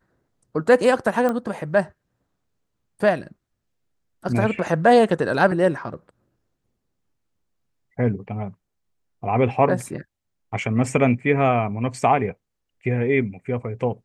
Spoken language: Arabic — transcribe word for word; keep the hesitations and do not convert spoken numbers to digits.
قلت لك ايه اكتر حاجه انا كنت بحبها فعلا. اكتر حاجه كنت ماشي. بحبها هي كانت الالعاب اللي هي الحرب. حلو تمام. العاب الحرب بس يعني. عشان مثلا فيها منافسه عاليه، فيها ايم وفيها فايتات.